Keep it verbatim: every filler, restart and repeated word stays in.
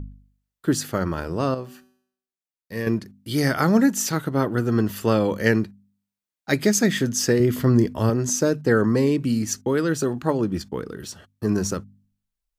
Crucify My Love. And yeah, I wanted to talk about rhythm and flow, and I guess I should say from the onset, there may be spoilers. There will probably be spoilers in this up